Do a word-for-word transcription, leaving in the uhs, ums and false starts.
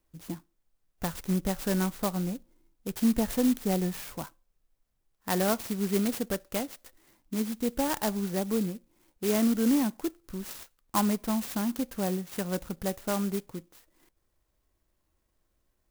Eh bien, parce qu'une personne informée est une personne qui a le choix. Alors, si vous aimez ce podcast, n'hésitez pas à vous abonner et à nous donner un coup de pouce en mettant cinq étoiles sur votre plateforme d'écoute.